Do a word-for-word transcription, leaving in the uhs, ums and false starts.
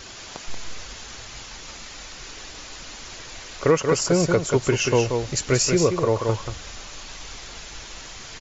Крошка сын к отцу пришел и спросила кроха: